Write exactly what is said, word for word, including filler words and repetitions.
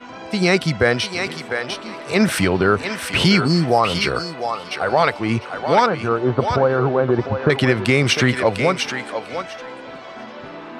The Yankee bench, the Yankee bench, infielder, infielder Pee Wee Waninger. Ironically, Waninger is the player who ended a consecutive game streak of one streak of one streak.